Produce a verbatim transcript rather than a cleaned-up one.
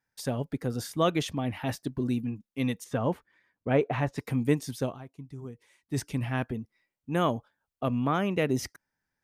self, because a sluggish mind has to believe in, in itself, right? It has to convince itself, I can do it. This can happen. No, a mind that is